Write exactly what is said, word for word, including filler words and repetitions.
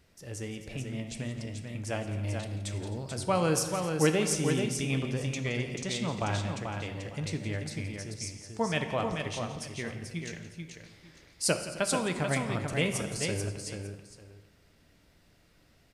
as a pain management and anxiety management tool, as well as where they see being able to integrate additional biometric data into V R experiences for medical applications here in the future. So that's what we'll be covering on today's episode.